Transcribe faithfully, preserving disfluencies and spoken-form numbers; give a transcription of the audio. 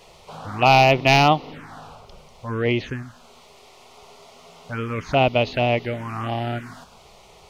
I'm live now. We're racing. Got a little side by side going on.